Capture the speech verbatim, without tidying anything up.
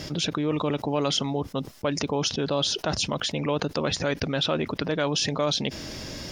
kui julgeoleku vallas on muutnud Balti koostöö taas tähtsamaks ning loodetavasti aitab meie saadikute tegevus siin kaasa ning